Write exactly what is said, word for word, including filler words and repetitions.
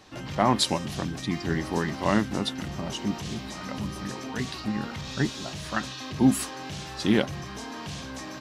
bounce one from the T thirty forty-five. That's going to cost me. I got one for you right here, right in the front. Oof. See ya.